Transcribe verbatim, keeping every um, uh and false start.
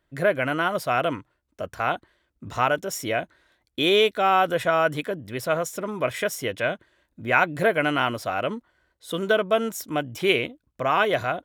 शीघ्रगणनानुसारं तथा भारतस्य एकादशाधिकद्विसहस्रं वर्षस्य च व्याघ्रगणनानुसारं सुन्दर्बन्स् मध्ये प्रायः